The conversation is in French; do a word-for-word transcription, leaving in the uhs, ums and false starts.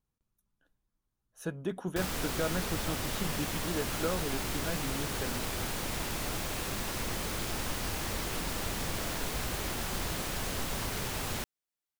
Cette découverte peut permettre aux scientifiques d'étudier la flore et le climat du Miocène.